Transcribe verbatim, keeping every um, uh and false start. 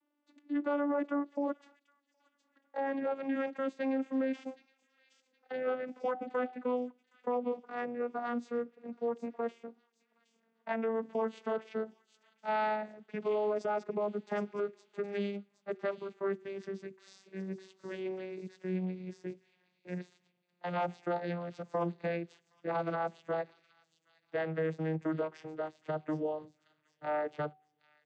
You got a right to report, and you have new interesting information. You have important practical problem, and you have answered an important question. And the report structure. Uh, people always ask about the template. To me, a template for a thesis is, is extremely, extremely easy. It's an abstract, you know, it's a front page. You have an abstract. Then there's an introduction, that's chapter one. Uh, chapter